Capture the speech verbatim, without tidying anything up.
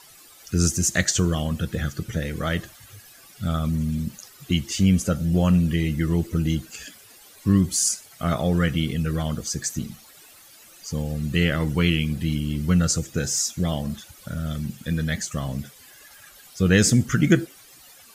this is this extra round that they have to play, right? Um, the teams that won the Europa League groups are already in the round of sixteen. So they are waiting the winners of this round um, in the next round. So there's some pretty good